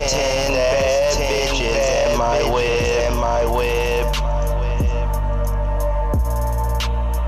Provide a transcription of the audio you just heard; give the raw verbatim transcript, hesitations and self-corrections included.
Ten bad bitches at my whip.